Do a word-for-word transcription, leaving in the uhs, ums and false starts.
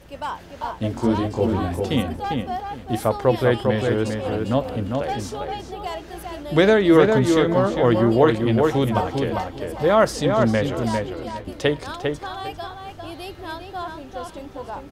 including COVID nineteen, if appropriate measures are not in place. Whether you are a consumer or you work in the food market, there are simple measures. Take, take.